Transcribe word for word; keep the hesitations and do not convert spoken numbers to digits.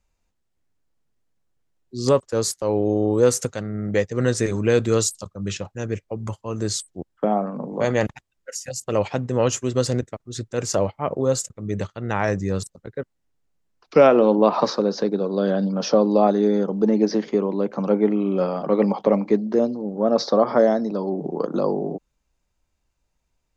بالظبط يا اسطى. ويا اسطى كان بيعتبرنا زي ولاده يا اسطى، كان بيشرح بالحب خالص و- فعلا فاهم والله. يعني. حتى الدرس يا اسطى لو حد معهوش فلوس مثلا ندفع فلوس الدرس او حقه يا اسطى، كان بيدخلنا عادي يا اسطى، فاكر؟ فعلا والله حصل يا ساجد والله، يعني ما شاء الله عليه، ربنا يجازيه خير والله. كان راجل راجل محترم جدا. وانا الصراحة يعني لو لو